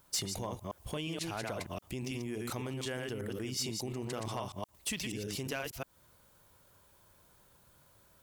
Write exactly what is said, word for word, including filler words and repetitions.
情况，欢迎查找并订阅 Common Gender 的微信公众账号，具体的添加